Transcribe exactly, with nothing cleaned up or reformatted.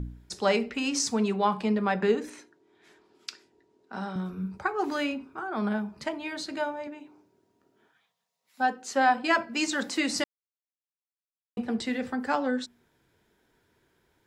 display piece when you walk into my booth. Um, probably, I don't know, ten years ago maybe. But, uh, yep, these are two, make them two different colors.